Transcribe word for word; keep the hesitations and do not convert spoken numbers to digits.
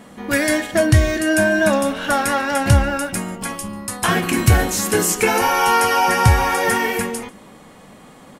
With a little aloha, I can touch the sky.